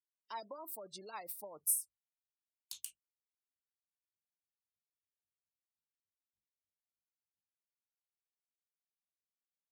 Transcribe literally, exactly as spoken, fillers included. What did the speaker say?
I born for July fourth.